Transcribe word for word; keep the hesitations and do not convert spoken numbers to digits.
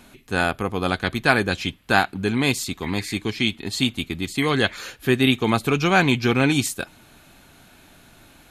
proprio dalla capitale, da Città del Messico, Mexico City, che dir si voglia, Federico Mastrogiovanni, giornalista.